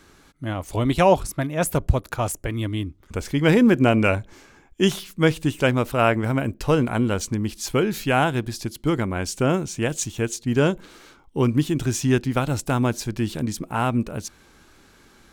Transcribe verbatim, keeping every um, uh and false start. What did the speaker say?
Ja, freue mich auch. Das ist mein erster Podcast, Benjamin. Das kriegen wir hin miteinander. Ich möchte dich gleich mal fragen, wir haben ja einen tollen Anlass, nämlich zwölf Jahre bist du jetzt Bürgermeister. Es jährt sich jetzt wieder. Und mich interessiert, wie war das damals für dich an diesem Abend, als